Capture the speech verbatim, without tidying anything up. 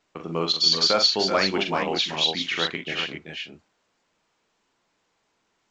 of the most of the successful, successful language models for speech recognition. recognition.